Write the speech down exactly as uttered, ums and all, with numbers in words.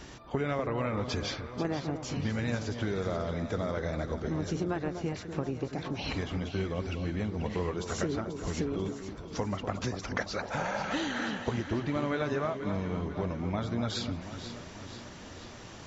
Julia Navarro, buenas noches. Buenas noches. Bienvenida a este estudio de la linterna de la cadena COPE. Muchísimas gracias por invitarme. Que es un estudio que conoces muy bien, como todos los de esta sí, casa, porque sí. Tú formas parte de esta casa. Oye, tu última novela lleva, eh, bueno, más de unas